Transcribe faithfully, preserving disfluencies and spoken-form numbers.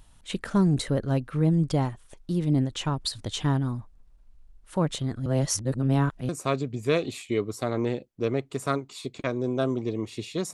She clung to it like grim death, even in the chops of the channel. Fortunately, Sadece bize işliyor bu. Sen hani demek ki sen kişi kendinden bilirmiş işi.